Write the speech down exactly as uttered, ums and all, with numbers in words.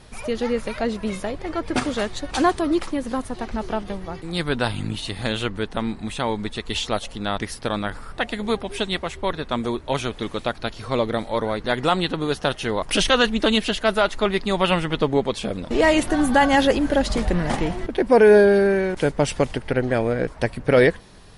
Jeżeli jest jakaś wiza i tego typu rzeczy, a na to nikt nie zwraca tak naprawdę uwagi. Nie wydaje mi się, żeby tam musiało być jakieś szlaczki na tych stronach. Tak jak były poprzednie paszporty, tam był orzeł tylko, tak, taki hologram orła. Jak dla mnie to by wystarczyło. Przeszkadzać mi to nie przeszkadza, aczkolwiek nie uważam, żeby to było potrzebne. Ja jestem zdania, że im prościej, tym lepiej. Do tej pory te paszporty, które miały taki projekt,